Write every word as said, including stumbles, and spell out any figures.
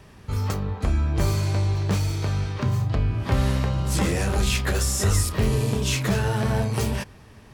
Девочка со спичками.